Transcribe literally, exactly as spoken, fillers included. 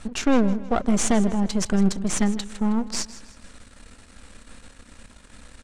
True, what they said about his going to be sent to France.